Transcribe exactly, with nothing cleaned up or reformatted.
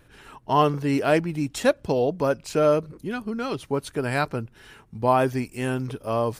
on the I B D tip poll, but, uh, you know, who knows what's going to happen by the end of